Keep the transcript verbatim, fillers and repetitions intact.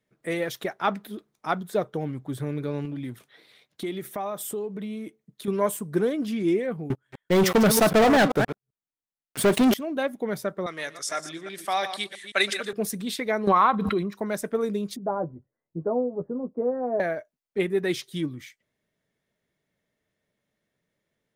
é, acho que é Hábitos, Hábitos Atômicos, se não me engano o nome do livro, que ele fala sobre que o nosso grande erro é a gente começar pela meta. Só que a gente não deve começar pela meta, sabe? O livro ele fala que para a gente poder conseguir chegar no hábito, a gente começa pela identidade. Então, você não quer perder dez quilos.